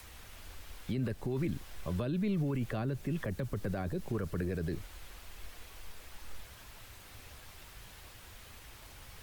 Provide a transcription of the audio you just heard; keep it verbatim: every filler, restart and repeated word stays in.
இந்த கோவில் வல்வில் ஓரி காலத்தில் கட்டப்பட்டதாக கூறப்படுகிறது.